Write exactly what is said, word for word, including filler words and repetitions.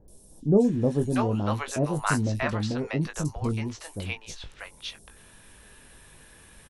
No lovers in no romance lovers ever, romance cemented, ever a more cemented a more instantaneous friendship.